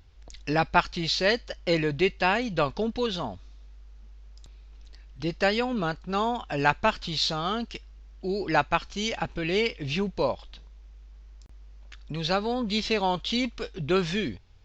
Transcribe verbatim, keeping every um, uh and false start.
La partie sept est le détail d'un composant. Détaillons maintenant la partie cinq ou la partie appelée Viewport. Nous avons différents types de vues.